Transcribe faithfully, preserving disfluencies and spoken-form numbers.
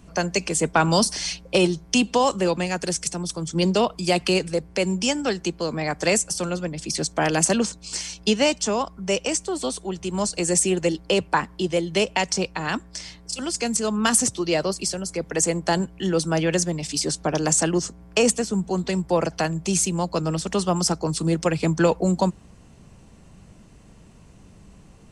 importante que sepamos el tipo de omega tres que estamos consumiendo, ya que dependiendo del tipo de omega tres son los beneficios para la salud. Y de hecho, de estos dos últimos, es decir, del E P A y del D H A, son los que han sido más estudiados y son los que presentan los mayores beneficios para la salud. Este es un punto importantísimo cuando nosotros vamos a consumir, por ejemplo, un complemento